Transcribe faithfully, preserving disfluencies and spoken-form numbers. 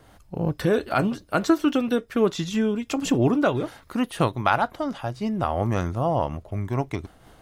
어, 대, 안, 안철수 전 대표 지지율이 조금씩 오른다고요? 그렇죠. 그 마라톤 사진 나오면서 뭐 공교롭게